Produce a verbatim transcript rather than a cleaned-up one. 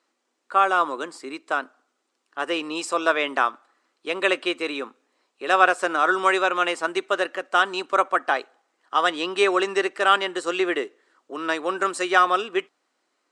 காளாமுகன் சிரித்தான். அதை நீ சொல்ல வேண்டாம், எங்களுக்கே தெரியும். இளவரசன் அருள்மொழிவர்மனை சந்திப்பதற்குத்தான் நீ புறப்பட்டாய். அவன் எங்கே ஒளிந்திருக்கிறான் என்று சொல்லிவிடு. உன்னை ஒன்றும் செய்யாமல் விட்